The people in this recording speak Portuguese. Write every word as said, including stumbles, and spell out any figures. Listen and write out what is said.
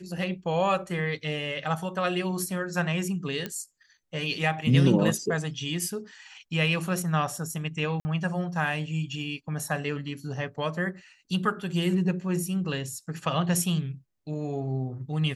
do Harry Potter. é, ela falou que ela leu O Senhor dos Anéis em inglês, é, e aprendeu inglês por Nossa. causa disso. E aí eu falei assim, nossa, você me deu muita vontade de começar a ler o livro do Harry Potter em português e depois em inglês. Porque falando que assim, o, o